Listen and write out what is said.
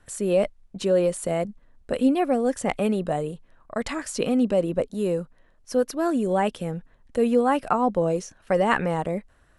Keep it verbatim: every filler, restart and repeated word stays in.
"See it," Julius said, "but he never looks at anybody, or talks to anybody but you, so it's well you like him, though you like all boys, for that matter."